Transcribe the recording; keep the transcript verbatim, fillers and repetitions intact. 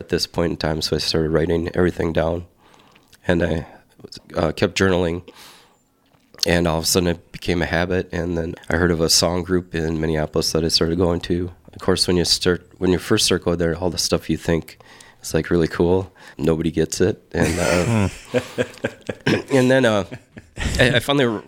at this point in time, so I started writing everything down, and I uh, kept journaling, and all of a sudden it became a habit. And then I heard of a song group in Minneapolis that I started going to. Of course, when you start, when you first start going there, all the stuff you think is like really cool, nobody gets it, and uh, and then uh, I, I finally